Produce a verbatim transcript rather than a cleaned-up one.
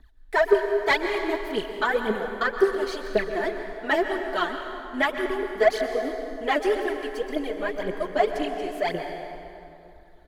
కవి తన్వీర్ నఖ్వీ ఆయనను అబ్దుల్ రషీద్ గర్దార్, మెహబూబ్ ఖాన్, నటుడు, దర్శకుడు నజీర్ వంటి చిత్ర నిర్మాతలకు పరిచయం చేశారు.